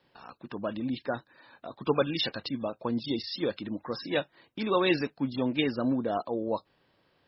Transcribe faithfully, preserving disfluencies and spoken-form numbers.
uh, kutobadilika uh, kutobadilisha katiba kwa njia isiyo ya kidemokrasia ili waweze kujiongeza muda wa